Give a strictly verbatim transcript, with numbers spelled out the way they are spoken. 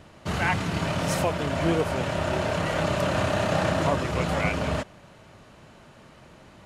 Back. It's fucking beautiful. Hardly put tragic.